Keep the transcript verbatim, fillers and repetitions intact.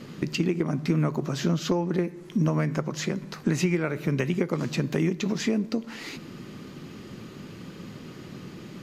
de Chile, que mantiene una ocupación sobre noventa por ciento. Le sigue la región de Arica con ochenta y ocho por ciento